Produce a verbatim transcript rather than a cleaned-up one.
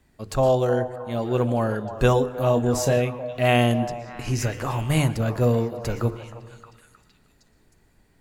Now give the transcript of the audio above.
taller, you know, a little more built, uh, we'll say. And he's like, oh man, do I go, do I go